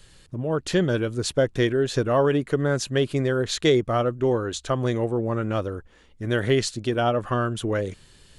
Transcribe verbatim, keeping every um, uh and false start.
The more timid of the spectators had already commenced making their escape out of doors, tumbling over one another, in their haste to get out of harm's way.